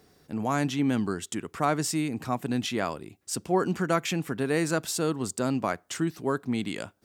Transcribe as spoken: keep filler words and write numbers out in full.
and Y and G members due to privacy and confidentiality. Support and production for today's episode was done by Truthwork Media.